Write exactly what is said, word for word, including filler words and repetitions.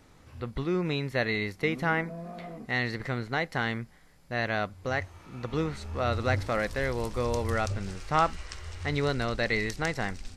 The blue means that it is daytime, and as it becomes nighttime, that uh, black, the blue, uh, the black spot right there will go over up in the top, and you will know that it is nighttime.